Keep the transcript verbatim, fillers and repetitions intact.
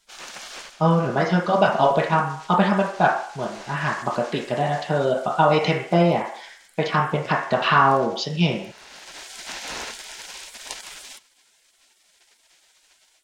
เออ หรือไม่เธอก็แบบเอาไปทำ เอาไปทำเป็นแบบเหมือนอาหารปกติก็ได้นะเธอ เอาไอ้เทมเป้อะไปทำเป็นผัดกะเพราฉันเห็น